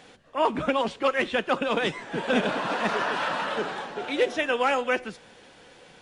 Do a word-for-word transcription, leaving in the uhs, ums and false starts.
Oh, God, all Scottish, I don't know. He didn't say the Wild West is